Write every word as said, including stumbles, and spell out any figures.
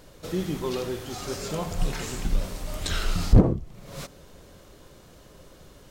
Con la registrazione.